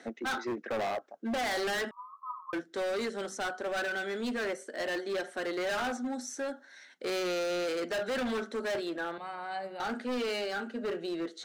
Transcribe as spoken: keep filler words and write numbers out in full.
Anche ah, ti sei trovata? Bella, è molto. Io sono stata a trovare una mia amica che era lì a fare l'Erasmus e è davvero molto carina, ma anche, anche per viverci